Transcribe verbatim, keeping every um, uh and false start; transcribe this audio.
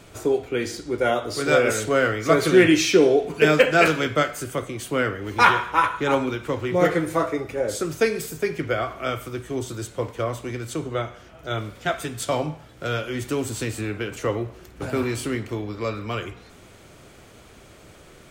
Thought Police without the swearing. Without the swearing. So Luckily, it's really short. now, now that we're back to fucking swearing, we can get, get on with it properly. Mike and fucking Kev. Some things to think about uh, for the course of this podcast. We're going to talk about um, Captain Tom, uh, whose daughter seems to be in a bit of trouble for building a swimming pool with a load of money.